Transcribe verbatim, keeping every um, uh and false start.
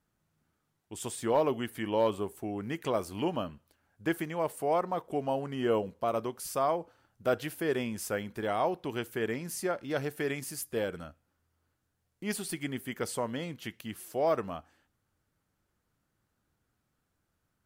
O sociólogo e filósofo Niklas Luhmann definiu a forma como a união paradoxal da diferença entre a autorreferência e a referência externa. Isso significa somente que forma